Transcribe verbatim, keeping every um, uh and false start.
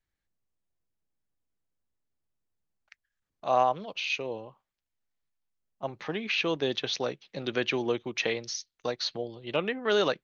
Uh, I'm not sure. I'm pretty sure they're just like individual local chains, like smaller. You don't even really like